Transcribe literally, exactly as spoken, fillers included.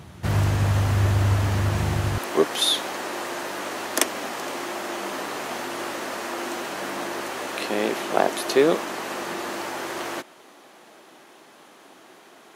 Whoops. Okay, flaps two.